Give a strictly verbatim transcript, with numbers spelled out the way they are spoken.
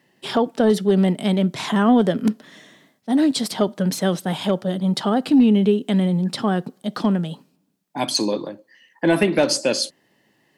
help those women and empower them, they don't just help themselves, they help an entire community and an entire economy. Absolutely. And I think that's that's